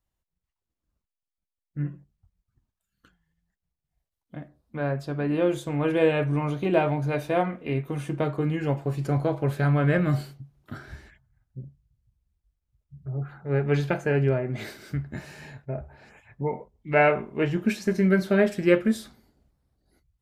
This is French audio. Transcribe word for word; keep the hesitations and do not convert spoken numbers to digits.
Mm. Ouais. Bah, tiens, bah d'ailleurs, justement, moi je vais aller à la boulangerie là avant que ça ferme et comme je suis pas connu, j'en profite encore pour le faire moi-même. Ouais, bah, j'espère que ça va durer. Mais... voilà. Bon, bah, ouais, du coup, je te souhaite une bonne soirée, je te dis à plus.